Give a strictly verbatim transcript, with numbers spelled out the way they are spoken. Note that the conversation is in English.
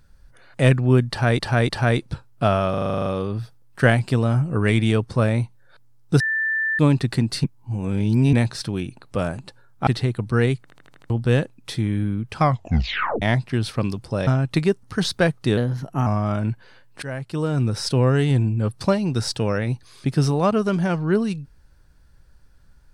Ed Wood type type type of Dracula or radio play. This is going to continue next week, but I have to take a break a little bit to talk with actors from the play uh, to get perspective on Dracula and the story and of playing the story, because a lot of them have really